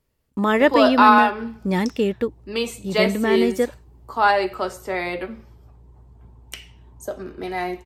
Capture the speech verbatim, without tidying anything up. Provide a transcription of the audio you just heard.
മഴ പെയ്യുമെന്ന് ഞാൻ കേട്ടു. Event manager